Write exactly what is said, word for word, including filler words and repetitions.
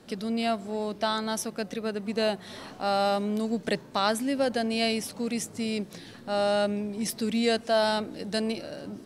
Македонија во таа насока треба да биде а, многу предпазлива, да не ја искористи а, историјата, да не,